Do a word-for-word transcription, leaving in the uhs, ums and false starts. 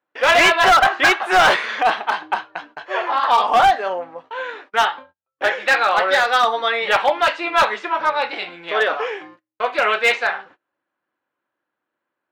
いつはいつあほやでほんまなだから俺あかんほんまにいやほんまチームワーク一番考えてへん人間やからさっきの露呈したら